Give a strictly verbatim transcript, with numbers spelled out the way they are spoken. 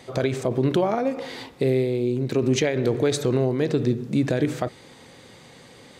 Tariffa puntuale, eh, introducendo questo nuovo metodo di tariffa